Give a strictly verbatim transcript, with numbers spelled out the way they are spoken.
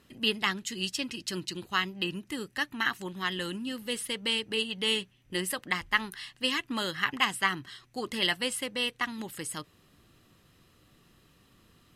Diễn biến đáng chú ý trên thị trường chứng khoán đến từ các mã vốn hóa lớn như vê xê bê, bê i đê nới rộng đà tăng, vê hát em hãm đà giảm, cụ thể là vê xê bê tăng một phẩy sáu